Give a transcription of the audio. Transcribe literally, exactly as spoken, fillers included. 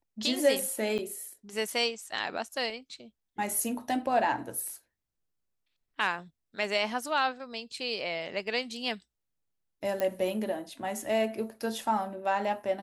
quinze? dezesseis, dezesseis? Ah, é bastante. mais cinco temporadas. Ah, mas é razoavelmente. É, ela é grandinha. Ela é bem grande, mas é o que eu tô te falando, vale a pena